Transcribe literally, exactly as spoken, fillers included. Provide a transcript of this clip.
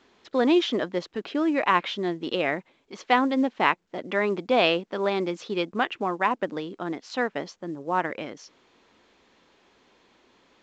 Explanation of this peculiar action of the air is found in the fact that during the day the land is heated much more rapidly on its surface than the water is.